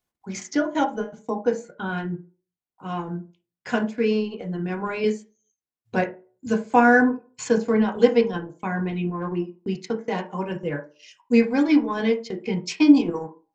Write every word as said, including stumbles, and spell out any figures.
we still have the focus on um, country and the memories, but the farm, since we're not living on the farm anymore, we we took that out of there. We really wanted to continue